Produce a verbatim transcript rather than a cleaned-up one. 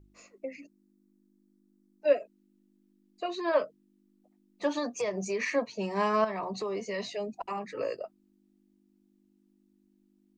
对，就是就是剪辑视频啊，然后做一些宣发之类的。